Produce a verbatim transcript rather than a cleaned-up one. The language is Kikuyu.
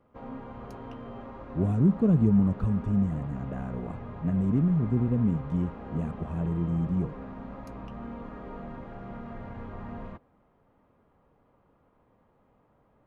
Waru ikoragio mũno kaunti-inĩ ya Nyandarua na nĩ irĩ mĩhũthĩrĩre mĩingĩ ya kũharĩrĩria irio.